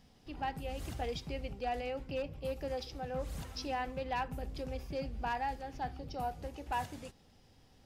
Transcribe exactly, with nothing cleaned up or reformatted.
की बात यह है कि परिष्ठ विद्यालयों के एक दशमलव छियानवे लाख बच्चों में सिर्फ बारह हजार सात सौ चौहत्तर के पास ही